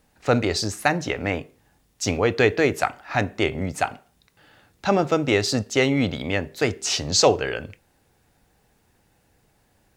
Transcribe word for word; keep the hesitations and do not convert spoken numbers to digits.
分别是三姐妹、警卫队队长和典狱长。他们分别是监狱里面最禽兽的人。